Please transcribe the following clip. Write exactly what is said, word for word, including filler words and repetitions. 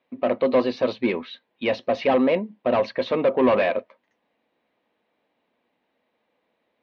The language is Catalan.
per a tots els éssers vius, i especialment per als que són de color verd.